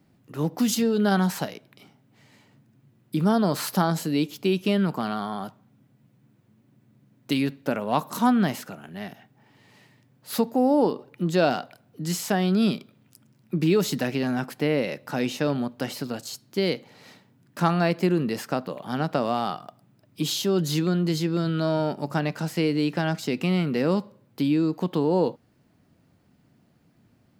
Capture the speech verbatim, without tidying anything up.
ろくじゅうななさい、今のスタンスで生きていけんのかなって言ったら分かんないですからね。そこをじゃあ実際に美容師だけじゃなくて会社を持った人たちって考えてるんですかと。あなたは一生自分で自分のお金稼いでいかなくちゃいけないんだよっていうことを